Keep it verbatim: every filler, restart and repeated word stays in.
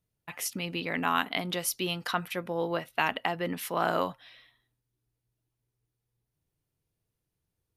maybe you're not, and just being comfortable with that ebb and flow.